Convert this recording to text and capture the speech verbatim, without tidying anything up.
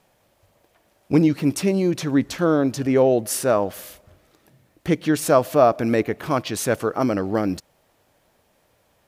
When you continue to return to the old self, pick yourself up and make a conscious effort. I'm going to run.